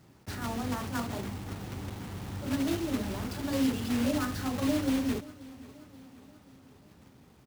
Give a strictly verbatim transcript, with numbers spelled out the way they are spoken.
เขารักเราแต่มันไม่เหลือแล้วทำไมอยู่ดีๆไม่รักเขาก็ไม่รู้